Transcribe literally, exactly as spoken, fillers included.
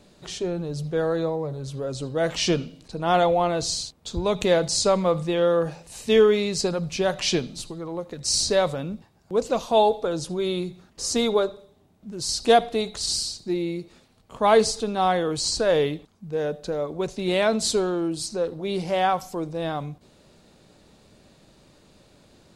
His burial and his resurrection. Tonight I want us to look at some of their theories and objections. We're going to look at seven with the hope as we see what the skeptics, the Christ deniers say, that uh, with the answers that we have for them,